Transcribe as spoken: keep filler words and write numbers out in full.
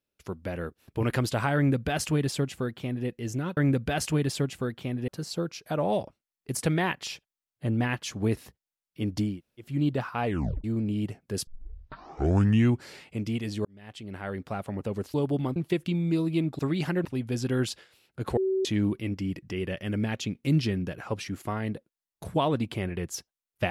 for better. But when it comes to hiring, the best way to search for a candidate is not the best way to search for a candidate to search at all. It's to match and match with Indeed. If you need to hire, you need this. Growing you. Indeed is your matching and hiring platform with over global month fifty million, three hundred visitors according to Indeed data, and a matching engine that helps you find quality candidates